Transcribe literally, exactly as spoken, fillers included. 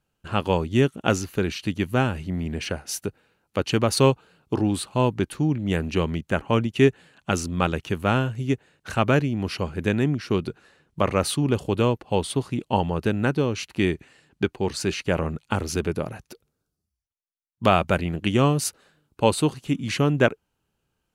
حقایق از فرشته وحی می نشست و چه بسا روزها به طول می انجامید در حالی که از ملک وحی خبری مشاهده نمی شد و رسول خدا پاسخی آماده نداشت که به پرسشگران عرضه بدارد. و بر این قیاس پاسخی که ایشان در